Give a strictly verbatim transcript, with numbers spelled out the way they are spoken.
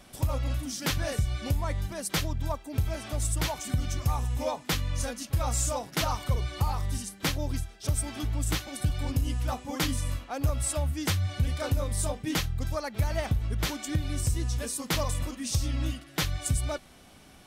Trop là donc tout je les baisse. Mon mic pèse trop, doigt qu'on pèse dans ce mort. Je veux du hardcore. Syndicat sort d'art comme artiste, terroriste. Chanson de rue conçue pour dire qu'on nique la police. Un homme sans vice n'est qu'un homme sans bite. Côtoie la galère, les produits illicites, je laisse au torse, produits chimiques. Suce ma